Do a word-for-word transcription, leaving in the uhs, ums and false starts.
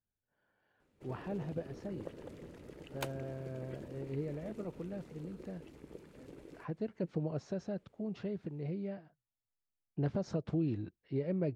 وحالها بقى سيء. فهي العبرة كلها في ان انت هتركب في مؤسسة تكون شايف ان هي نفسها طويل، يا اما